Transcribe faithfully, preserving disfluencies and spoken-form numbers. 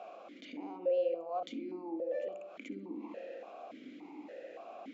Tell me what you will do.